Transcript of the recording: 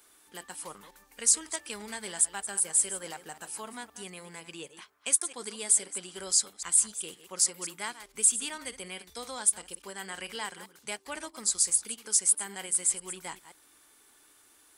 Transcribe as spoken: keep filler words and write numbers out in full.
Plataforma. Resulta que una de las patas de acero de la plataforma tiene una grieta. Esto podría ser peligroso, así que, por seguridad, decidieron detener todo hasta que puedan arreglarlo, de acuerdo con sus estrictos estándares de seguridad.